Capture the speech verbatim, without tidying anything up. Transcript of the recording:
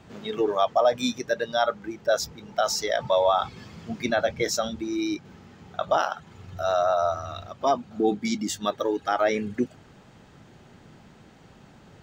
menyeluruh. Apalagi kita dengar berita sepintas ya bahwa mungkin ada Kaisang di apa uh, apa Bobby di Sumatera Utara yang duk